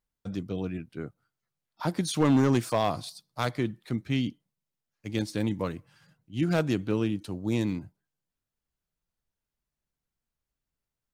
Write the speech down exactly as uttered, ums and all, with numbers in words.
the ability to do. I could swim really fast. I could compete against anybody. You had the ability to win